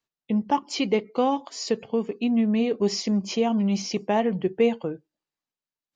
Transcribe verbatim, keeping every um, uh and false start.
Une partie des corps se trouve inhumée au cimetière municipal de Peyreux.